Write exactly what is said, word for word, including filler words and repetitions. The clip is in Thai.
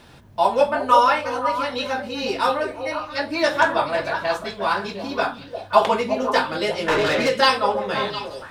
อ๋องบมันน้อยก็ทำได้แค่นี้ครับพี่เอางั้นพี่จะคาดหวังอะไรจากแคสติ้งวะนี่พี่แบบเอาคนที่พี่รู้จักมาเล่นเองเลยพี่จะจ้างน้องทำไม